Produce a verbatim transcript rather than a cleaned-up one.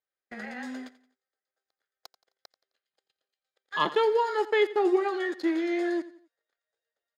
I don't wanna face the world in tears.